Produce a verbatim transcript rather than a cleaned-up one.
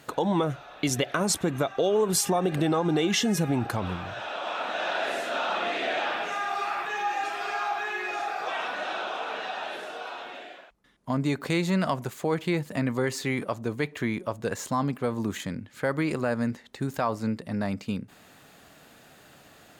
Ummah is the aspect that all of Islamic denominations have in common. On the occasion of the fortieth anniversary of the victory of the Islamic Revolution, February eleventh, two thousand nineteen.